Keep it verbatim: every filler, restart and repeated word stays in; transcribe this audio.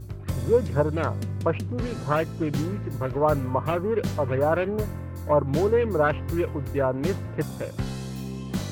ये झरना पश्चिमी घाट के बीच भगवान महावीर अभयारण्य और मोलेम राष्ट्रीय उद्यान में स्थित है।